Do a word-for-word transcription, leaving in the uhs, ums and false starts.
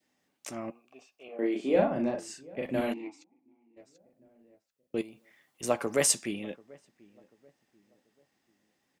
um, this area here, and that's known as is like a recipe in it.